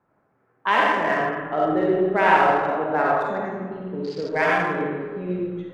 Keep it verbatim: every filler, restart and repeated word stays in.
I found a little crowd of about twenty people surrounding a huge